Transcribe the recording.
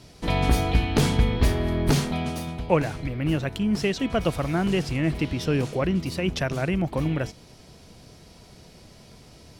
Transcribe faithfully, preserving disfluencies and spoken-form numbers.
Hola, bienvenidos a quince, soy Pato Fernández y en este episodio cuarenta y seis charlaremos con un brasileño